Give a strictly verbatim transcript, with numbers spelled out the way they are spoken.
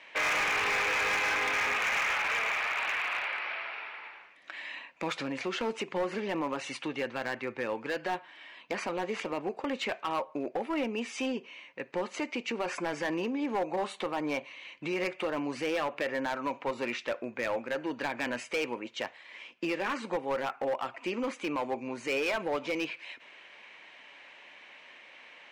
Poštovani slušalci, pozdravljamo vas iz studija dva Radio Beograda. Ja sam Vladislava Vukolić, a u ovoj emisiji podsjetit ću vas na zanimljivo gostovanje direktora Muzeja opere Narodnog pozorišta u Beogradu, Dragana Stevovića, i razgovora o aktivnostima ovog muzeja vođenih